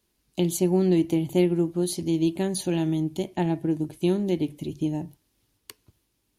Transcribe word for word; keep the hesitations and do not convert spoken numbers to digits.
El segundo y tercer grupo se dedican solamente a la producción de electricidad.